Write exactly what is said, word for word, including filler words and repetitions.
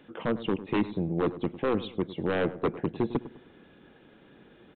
consultation was the first which allowed the participants